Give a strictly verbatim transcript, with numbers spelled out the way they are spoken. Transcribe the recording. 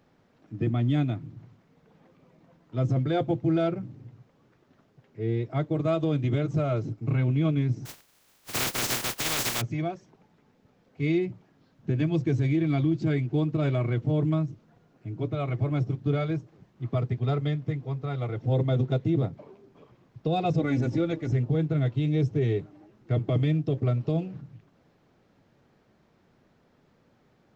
de mañana. La Asamblea Popular eh, ha acordado en diversas reuniones representativas y masivas que tenemos que seguir en la lucha en contra de las reformas, en contra de las reformas estructurales y particularmente en contra de la reforma educativa. Todas las organizaciones que se encuentran aquí en este campamento plantón